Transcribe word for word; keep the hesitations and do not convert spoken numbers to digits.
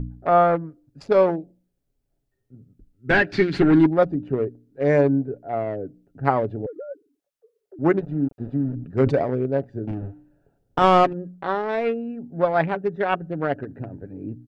Um, so back to so when you left Detroit and uh, college and whatnot, when did you did you go to L A X and? Um, I well, I had the job at the record company,